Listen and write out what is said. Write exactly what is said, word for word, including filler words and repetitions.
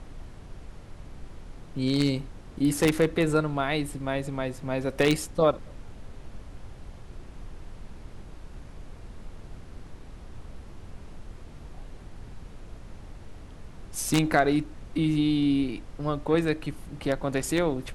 E isso aí foi pesando mais, mais e mais, mais até estourar. Sim, cara, e, e uma coisa que, que aconteceu,